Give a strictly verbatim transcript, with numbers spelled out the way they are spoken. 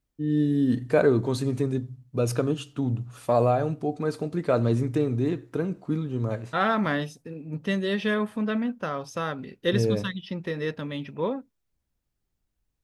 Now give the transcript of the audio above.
E, cara, eu consigo entender basicamente tudo. Falar é um pouco mais complicado, mas entender, tranquilo demais. Ah, mas entender já é o fundamental, sabe? Eles É, conseguem te entender também de boa?